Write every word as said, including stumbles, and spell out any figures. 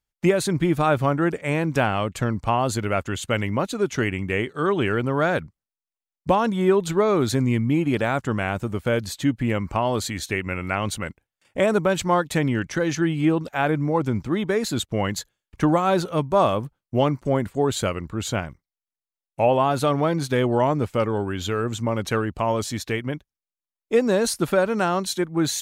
The S and P five hundred and Dow turned positive after spending much of the trading day earlier in the red. Bond yields rose in the immediate aftermath of the Fed's two p.m. policy statement announcement, and the benchmark ten-year Treasury yield added more than three basis points to rise above one point four seven percent. All eyes on Wednesday were on the Federal Reserve's monetary policy statement. In this, the Fed announced it was